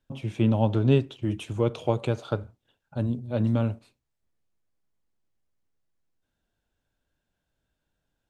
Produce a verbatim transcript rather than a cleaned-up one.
Tu fais une randonnée, tu, tu vois trois, quatre animaux.